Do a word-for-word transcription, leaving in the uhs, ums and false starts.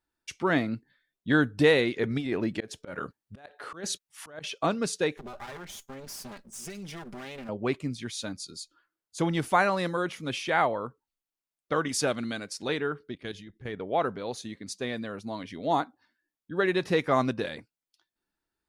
spring, your day immediately gets better. That crisp, fresh, unmistakable Irish Spring scent zings your brain and awakens your senses. So when you finally emerge from the shower thirty-seven minutes later, because you pay the water bill so you can stay in there as long as you want, you're ready to take on the day.